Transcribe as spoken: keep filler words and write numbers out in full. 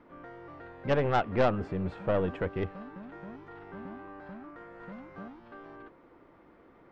Getting that gun seems fairly tricky.